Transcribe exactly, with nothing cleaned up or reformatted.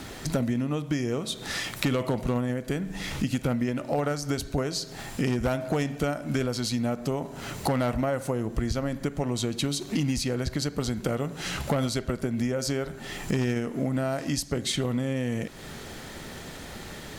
también unos videos que lo comprometen y que también horas después eh, dan cuenta del asesinato con arma de fuego, precisamente por los hechos iniciales que se presentaron cuando se pretendía hacer eh, una inspección eh,